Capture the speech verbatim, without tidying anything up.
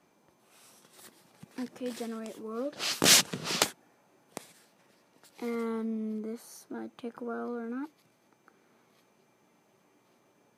Okay, generate world. And this might take a while or not.